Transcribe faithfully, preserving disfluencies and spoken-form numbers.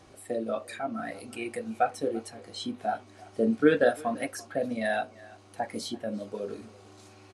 verlor Kamei gegen Wataru Takeshita, den Bruder von Ex-Premier Takeshita Noboru.